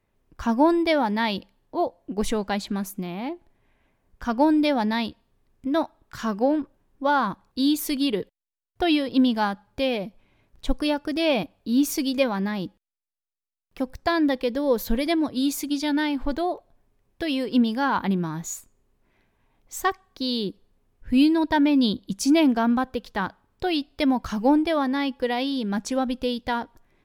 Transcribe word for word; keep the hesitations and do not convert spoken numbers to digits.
過言ではないをご紹介しますね。過言ではないの過言は言い過ぎるという意味があって、直訳で言い過ぎではない。極端だけどそれでも言い過ぎじゃないほどという意味があります。さっき冬のためにいちねん頑張ってきたと言っても過言ではないくらい待ちわびていた